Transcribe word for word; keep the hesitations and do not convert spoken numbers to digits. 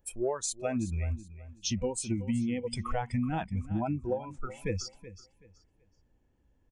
swore splendidly. She boasted of being able to crack a nut with one blow of her fist.